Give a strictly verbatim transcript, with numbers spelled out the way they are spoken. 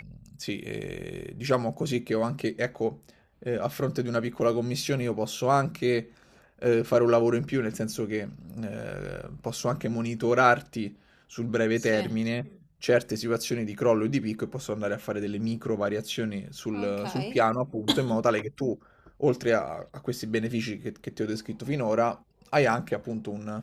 sì, eh, diciamo così che ho anche, ecco, eh, a fronte di una piccola commissione io posso anche eh, fare un lavoro in più, nel senso che eh, posso anche monitorarti sul breve Sì, termine certe situazioni di crollo e di picco e posso andare a fare delle micro variazioni sul, sul ok. piano, appunto, in modo tale che tu, oltre a, a questi benefici che, che ti ho descritto finora, hai anche appunto un,